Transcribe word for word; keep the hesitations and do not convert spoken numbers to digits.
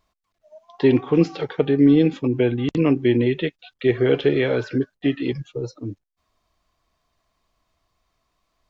Den Kunstakademien von Berlin und Venedig gehörte er als Mitglied ebenfalls an.